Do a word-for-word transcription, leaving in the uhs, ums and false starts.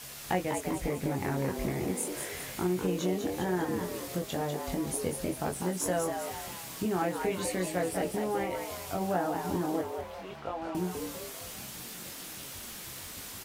I guess, compared to my outer appearance on occasion, um, which I tend to stay, stay positive. So, you know, I was pretty discouraged. I was like, you know what? Oh well, you know what? Keep going.